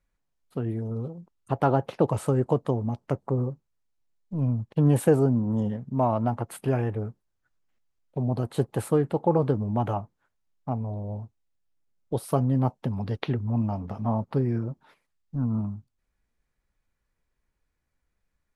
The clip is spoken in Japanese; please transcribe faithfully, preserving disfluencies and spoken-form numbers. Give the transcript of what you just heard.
そういう肩書きとかそういうことを全く、うん、気にせずに、まあなんか付き合える友達ってそういうところでもまだ、あの、おっさんになってもできるもんなんだなという、うん、